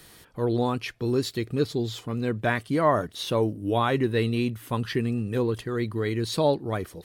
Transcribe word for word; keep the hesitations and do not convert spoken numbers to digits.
or launch ballistic missiles from their backyards. So why do they need functioning military-grade assault rifles?